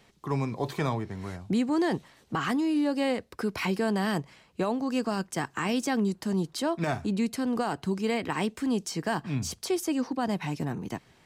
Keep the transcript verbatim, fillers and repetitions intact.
그러면 어떻게 나오게 된 거예요? 미분은 만유 인력에 그 발견한 영국의 과학자 아이작 뉴턴 있죠? 네. 이 뉴턴과 독일의 라이프니츠가 음. 십칠 세기 후반에 발견합니다.